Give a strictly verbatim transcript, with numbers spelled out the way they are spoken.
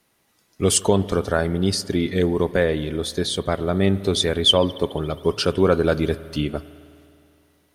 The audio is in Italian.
Lo scontro tra i ministri europei e lo stesso Parlamento si è risolto con la bocciatura della direttiva.